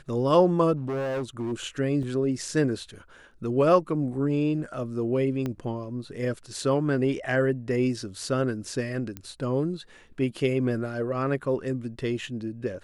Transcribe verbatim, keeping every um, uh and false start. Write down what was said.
The low mud walls grew strangely sinister. The welcome green of the waving palms, after so many arid days of sun and sand and stones, became an ironical invitation to death.